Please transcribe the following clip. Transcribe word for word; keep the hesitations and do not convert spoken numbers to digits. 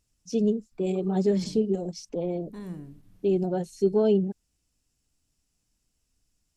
地に行って魔女修うん。行してっうん。ていうのがすごいな。